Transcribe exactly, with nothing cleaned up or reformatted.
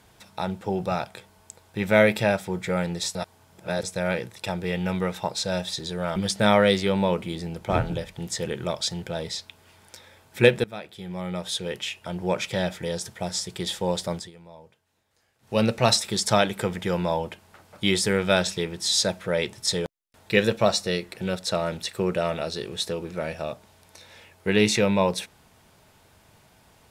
and pull back. Be very careful during this snap as there can be a number of hot surfaces around. You must now raise your mould using the Platinum lift until it locks in place. Flip the vacuum on and off switch and watch carefully as the plastic is forced onto your mould. When the plastic has tightly covered your mould, use the reverse lever to separate the two. Give the plastic enough time to cool down as it will still be very hot. Release your mould